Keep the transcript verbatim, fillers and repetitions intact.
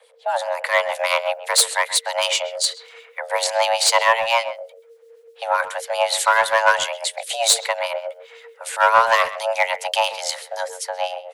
He wasn't the kind of man who pressed for explanations, and presently we set out again. He walked with me as far as my lodgings, refused to come in, but for all that lingered at the gate as if loath to leave.